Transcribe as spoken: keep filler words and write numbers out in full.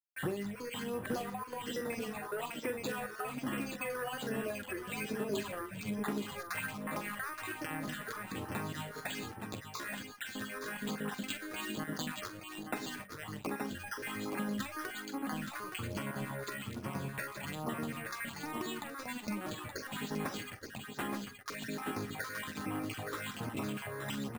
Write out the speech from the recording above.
When you come to me like a dog, I'm running for you.